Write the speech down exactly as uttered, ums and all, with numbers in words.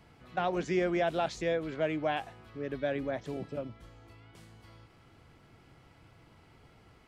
That was the year we had last year. It was very wet. We had a very wet autumn.